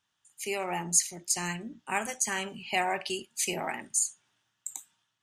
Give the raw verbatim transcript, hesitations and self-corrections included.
Theorems for time are the time hierarchy theorems.